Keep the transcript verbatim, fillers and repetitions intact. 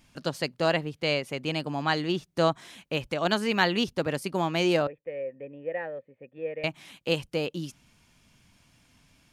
ciertos sectores, viste, se tiene como mal visto, este, o no sé si mal visto, pero sí como medio, viste, denigrado, si se quiere, este, y